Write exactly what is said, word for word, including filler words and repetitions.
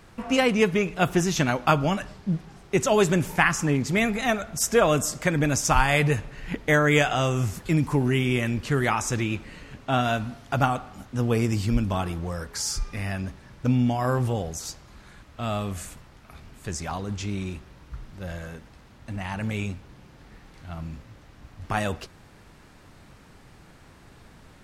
The idea of being a physician, I, I want. It's always been fascinating to me, and, and still, it's kind of been a side area of inquiry and curiosity uh, about the way the human body works and the marvels of physiology, the anatomy, um, biochemistry.